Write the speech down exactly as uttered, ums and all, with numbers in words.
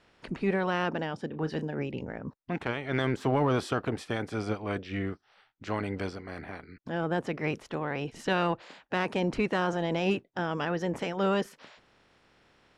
computer lab, and I also was in the reading room. Okay. And then, so what were the circumstances that led you joining Visit Manhattan? Oh, that's a great story. So back in two thousand eight, um, I was in Saint Louis.